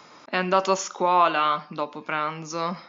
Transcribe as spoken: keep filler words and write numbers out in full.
È andato a scuola dopo pranzo.